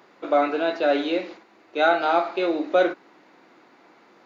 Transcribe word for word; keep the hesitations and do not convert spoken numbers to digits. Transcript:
बांधना चाहिए? क्या नाक के ऊपर